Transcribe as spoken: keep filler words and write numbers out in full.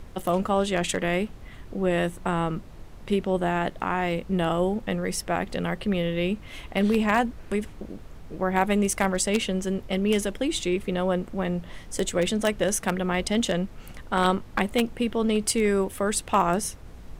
phone calls yesterday with um, people that I know and respect in our community, and we had we've we're having these conversations, and, and me as a police chief, you know, when when situations like this come to my attention, um, I think people need to first pause